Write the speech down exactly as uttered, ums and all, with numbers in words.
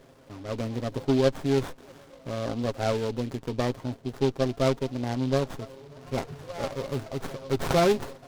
Nou, wij denken dat het een goede optie is, uh, omdat hij denk ik buitengewoon veel kwaliteit heeft, met name in de opzet. Ja, het, het, het zou